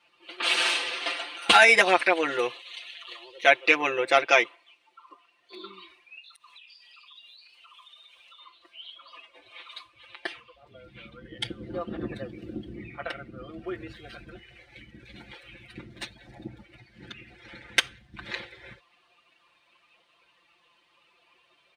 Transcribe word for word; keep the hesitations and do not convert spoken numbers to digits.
এই দেখো একটা পড়লো, চারটে পড়লো, চারকাই।